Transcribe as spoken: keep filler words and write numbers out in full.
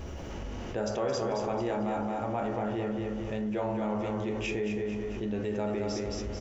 There are stories about Fandi Ahmad, Ahmad Ibrahim, and Yong Melvin Yik Chye in the database.